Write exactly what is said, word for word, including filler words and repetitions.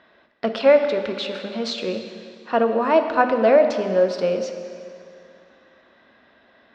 A character picture from history had a wide popularity in those days.